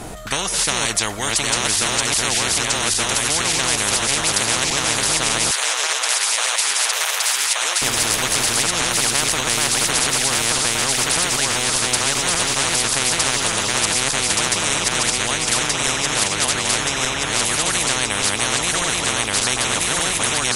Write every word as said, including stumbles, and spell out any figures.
Both sides are working to resolve the issues until the forty-niners are looking to have winning side. Williams is looking to make the Tampa Bay Christian Worth who currently holds the title of the highest paid tackle in the league, twenty-eight point one two million dollars. The forty-niners are now forty-niners making a point